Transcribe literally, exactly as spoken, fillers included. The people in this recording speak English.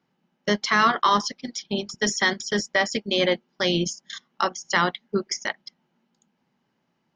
The town also contains the census-designated place of South Hooksett.